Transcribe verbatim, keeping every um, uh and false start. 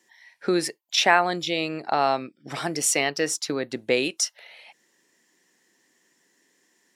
who's challenging um, Ron DeSantis to a debate.